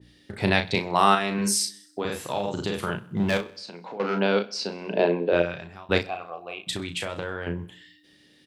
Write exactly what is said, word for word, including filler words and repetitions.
connecting lines with all the different notes and quarter notes and and uh, and how they kind of relate to each other and